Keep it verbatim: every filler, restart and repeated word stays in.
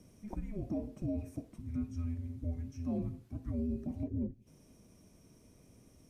Riferivo tanto al fatto di leggere in lingua originale, proprio parlavo